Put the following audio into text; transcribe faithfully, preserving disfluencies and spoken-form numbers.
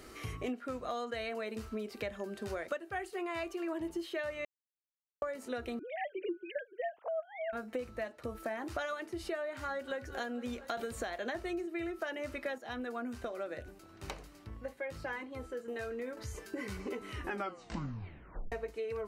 in poop all day and waiting for me to get home to work. But the first thing I actually wanted to show you is looking. I'm a big Deadpool fan, but I want to show you how it looks on the other side. And I think it's really funny because I'm the one who thought of it. The first sign here says no noobs. I'm a, I have a gamer